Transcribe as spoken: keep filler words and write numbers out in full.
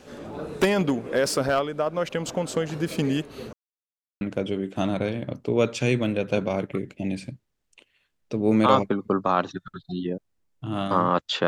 Tendo essa realidade, nós temos condições de definir उनका जो भी खाना रहे तो वो अच्छा ही बन जाता है बाहर के खाने से। तो वो मेरा हाँ बिल्कुल, बाहर से तो सही है। हाँ हाँ अच्छा